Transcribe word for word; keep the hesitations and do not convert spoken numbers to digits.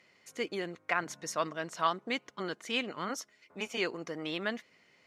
ihren ganz besonderen Sound mit und erzählen uns, wie sie ihr Unternehmen